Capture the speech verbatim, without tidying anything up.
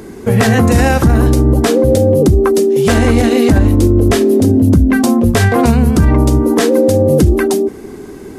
Endeavor. Yeah, yeah, yeah.